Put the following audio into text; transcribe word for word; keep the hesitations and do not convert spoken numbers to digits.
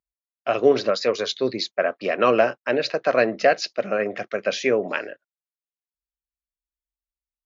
Alguns dels seus estudis per a pianola han estat arranjats per a la interpretació humana.